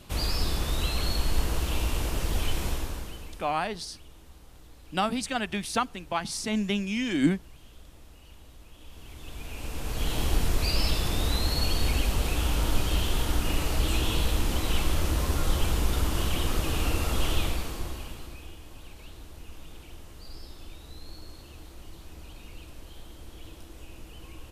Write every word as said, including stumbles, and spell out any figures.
Guys, no, he's going to do something by sending you